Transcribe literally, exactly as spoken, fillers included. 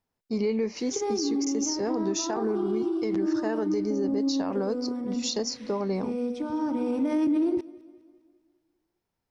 Il est le fils et successeur de Charles-Louis et le frère d'Élisabeth-Charlotte, duchesse d'Orléans.